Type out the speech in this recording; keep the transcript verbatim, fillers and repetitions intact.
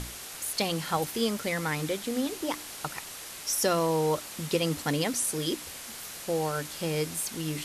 Staying healthy and clear-minded, you mean? Yeah. Okay. So getting plenty of sleep. For kids, we usually